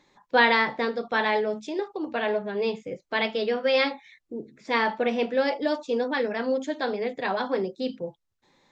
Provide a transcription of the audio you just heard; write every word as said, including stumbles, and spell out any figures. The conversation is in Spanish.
para, tanto para los chinos como para los daneses, para que ellos vean, o sea, por ejemplo, los chinos valoran mucho también el trabajo en equipo.